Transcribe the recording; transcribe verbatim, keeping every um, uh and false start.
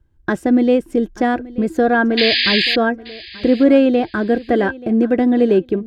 അസമിലെ സിൽച്ചാർ, മിസോറാമിലെ ഐസ്വാൾ, ത്രിപുരയിലെ അഗർത്തല എന്നിവിടങ്ങളിലേക്കും